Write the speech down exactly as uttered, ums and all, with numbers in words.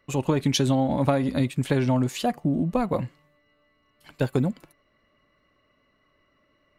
On se retrouve avec une chaise en... enfin, avec une flèche dans le fiac ou, ou pas, quoi. J'espère que non.